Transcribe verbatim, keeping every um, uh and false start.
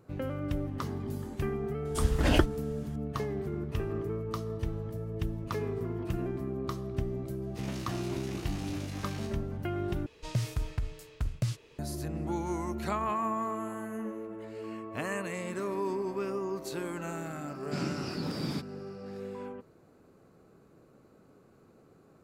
And it all will turn out right.